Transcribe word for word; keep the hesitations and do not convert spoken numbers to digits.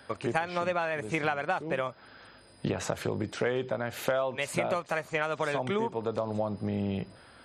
Quizás no deba de decir la verdad, pero me siento traicionado por el club.